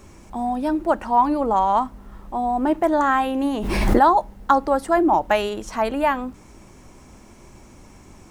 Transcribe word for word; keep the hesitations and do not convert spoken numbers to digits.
อ๋อยังปวดท้องอยู่เหรออ๋อไม่เป็นไรนี่แล้วเอาตัวช่วยหมอไปใช้หรือยัง